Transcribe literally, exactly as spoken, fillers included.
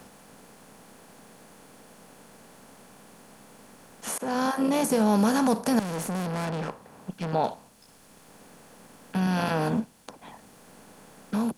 さんねん生はまだ持ってないですね、周りを見ても。うん。なん